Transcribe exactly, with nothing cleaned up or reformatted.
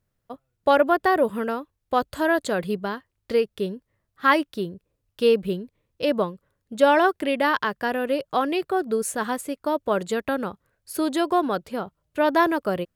ପର୍ବତାରୋହଣ, ପଥର ଚଢ଼ିବା, trekking, hiking, caving ଏବଂ ଜଳ କ୍ରୀଡ଼ା ଆକାରରେ ଅନେକ ଦୁଃସାହସିକ ପର୍ଯ୍ୟଟନ ସୁଯୋଗ ମଧ୍ୟ ପ୍ରଦାନ କରେ ।